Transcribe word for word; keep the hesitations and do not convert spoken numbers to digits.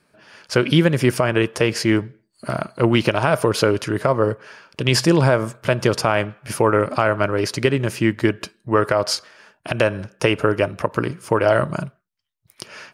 So even if you find that it takes you uh, a week and a half or so to recover, then you still have plenty of time before the Ironman race to get in a few good workouts and then taper again properly for the Ironman.